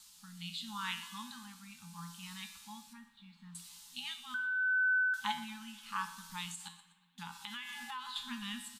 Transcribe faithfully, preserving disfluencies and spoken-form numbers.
for nationwide home delivery of organic cold-pressed juices and at nearly half the price of the shop. And I can vouch for this